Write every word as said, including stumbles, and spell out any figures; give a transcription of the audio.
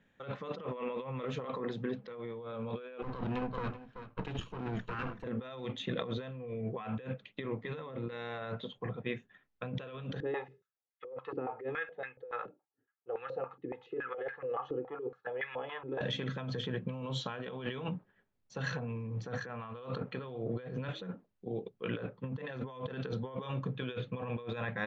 بقالي فترة، هو الموضوع ملوش علاقة بالسبليت أوي، هو الموضوع له علاقة بإن أنت تدخل تعدل بقى وتشيل أوزان وعدات كتير وكده، ولا تدخل خفيف. فأنت لو أنت خايف تروح تتعب جامد، فأنت لو مثلا كنت بتشيل وليكن عشرة كيلو في تمرين معين، لا شيل خمسة، شيل اتنين ونص عادي أول يوم. سخن سخن عضلاتك كده وجهز نفسك، وتاني أسبوع أو تالت أسبوع بقى ممكن تبدأ تتمرن بأوزانك عادي.